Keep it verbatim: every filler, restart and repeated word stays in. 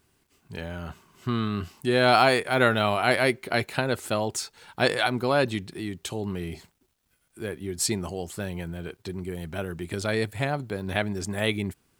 Yeah. Hmm. Yeah. I, I don't know. I, I, I kind of felt, I, I'm glad you, you told me that you had seen the whole thing and that it didn't get any better, because I have, have been having this nagging